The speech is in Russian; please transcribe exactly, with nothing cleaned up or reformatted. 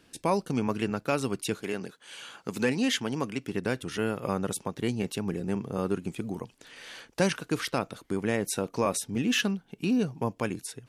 с палками, могли наказывать тех или иных. В дальнейшем они могли передать уже на рассмотрение тем или иным другим фигурам. Так же, как и в Штатах, появляется класс милишен и полиции.